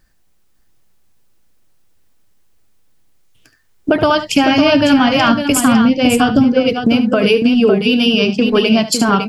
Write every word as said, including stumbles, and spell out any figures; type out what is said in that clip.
but और क्या है, अगर हमारे आँख के सामने रहेगा तो हम लोग इतने बड़े भी योगी नहीं है कि बोलेंगे अच्छा आप